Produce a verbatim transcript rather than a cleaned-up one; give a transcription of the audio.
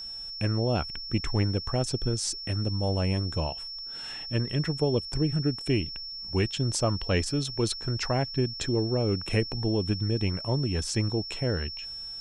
and left between the precipice and the Malayan Gulf, an interval of three hundred feet, which in some places was contracted to a road capable of admitting only a single carriage.